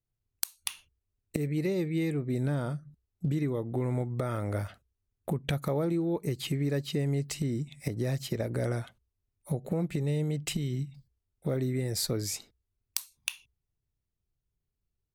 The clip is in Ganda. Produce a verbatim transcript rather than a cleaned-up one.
Ebire ebyeru bina biri waggulu mu bbanga. Ku ttaka waliwo ekibira ky'emiti egya kiragala. Okumpi n'emiti waliwo ensozi.